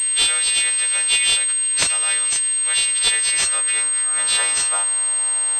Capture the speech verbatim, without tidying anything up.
Wyrazy się defensywek ustalają właściwy trzeci stopień męczeństwa.